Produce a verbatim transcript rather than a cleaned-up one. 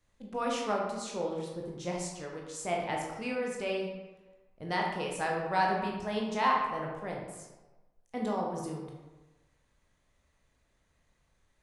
The boy shrugged his shoulders with a gesture which said as clear as day, "In that case, I would rather be plain Jack than a prince." And all resumed.